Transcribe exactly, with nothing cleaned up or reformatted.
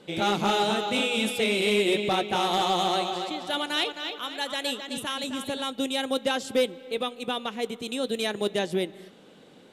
হাদিসে পাতায় শেষ জামানায় আমরা জানি ঈসা আলাইহিস সালাম দুনিয়ার মধ্যে আসবেন এবং ইমাম মাহদী তিনিও দুনিয়ার মধ্যে আসবেন।